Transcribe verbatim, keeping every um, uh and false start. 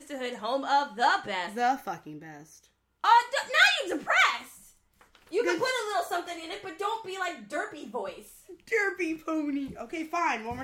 Sisterhood, home of the best. The fucking best. Uh, d- now you're depressed. You can put a little something in it, but don't be like derpy voice. Derpy pony. Okay, fine. One more